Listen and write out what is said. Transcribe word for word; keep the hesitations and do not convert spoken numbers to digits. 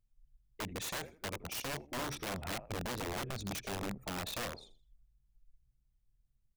Ik besef dat ik in soad oersprong ha by dizze libbensbeskriuwing fan mysels.